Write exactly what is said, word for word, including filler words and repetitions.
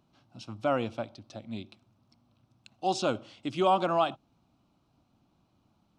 That's a very effective technique. Also, if you are going to write